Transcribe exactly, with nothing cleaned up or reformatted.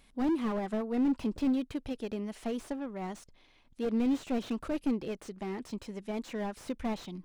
When, however, women continued to picket in the face of arrest, the administration quickened its advance into the venture of suppression.